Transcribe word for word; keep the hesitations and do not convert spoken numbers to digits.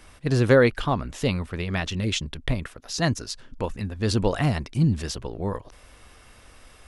It is a very common thing for the imagination to paint for the senses, both in the visible and invisible world.